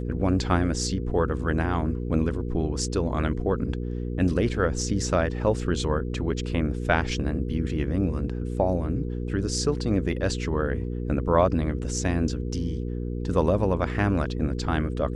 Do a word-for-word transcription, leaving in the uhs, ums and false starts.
at one time a seaport of renown when Liverpool was still unimportant, and later a seaside health resort to which came the fashion and beauty of England, had fallen, through the silting of the estuary and the broadening of the sands of Dee, to the level of a hamlet in the time of Doctor